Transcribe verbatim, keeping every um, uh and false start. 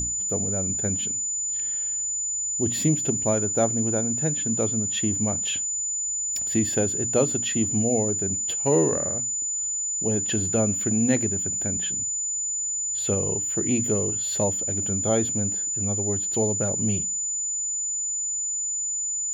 done without intention, which seems to imply that davening without intention doesn't achieve much. So he says it does achieve more than Torah, which is done for negative intention. So for ego, self-aggrandizement, in other words, it's all about me.